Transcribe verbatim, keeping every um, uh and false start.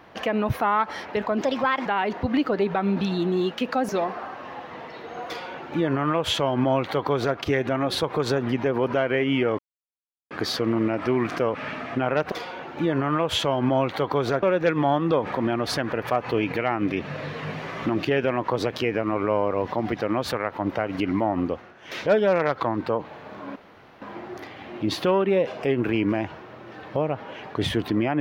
Qualche anno fa, per quanto riguarda il pubblico dei bambini, che cosa? Io non lo so molto cosa chiedono, so cosa gli devo dare io, che sono un adulto narratore. Io non lo so molto cosa chiedono del mondo, come hanno sempre fatto i grandi. Non chiedono cosa chiedono loro, il compito nostro è raccontargli il mondo. E io glielo racconto in storie e in rime. Ora, questi ultimi anni